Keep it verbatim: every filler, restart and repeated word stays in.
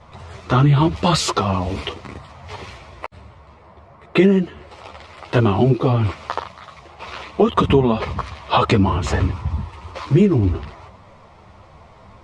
Tää on ihan paskaa auto. Kenen tämä onkaan? Voitko tulla hakemaan sen minun